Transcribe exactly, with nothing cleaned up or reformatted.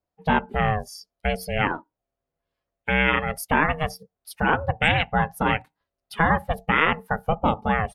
jumped his A C L. And it started this strong debate where it's like, turf is bad for football players.